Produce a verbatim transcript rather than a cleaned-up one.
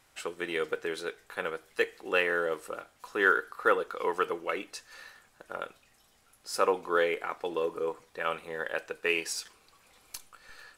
actual video, but there's a kind of a thick layer of uh, clear acrylic over the white uh, subtle gray Apple logo down here at the base.